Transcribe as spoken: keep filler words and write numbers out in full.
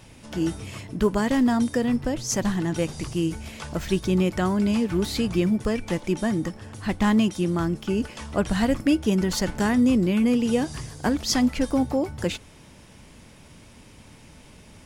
की दोबारा नामकरण पर सराहना व्यक्त की। अफ्रीकी नेताओं ने रूसी गेहूं पर प्रतिबंध हटाने की मांग की और भारत में केंद्र सरकार ने निर्णय लिया अल्पसंख्यकों को कश्मीर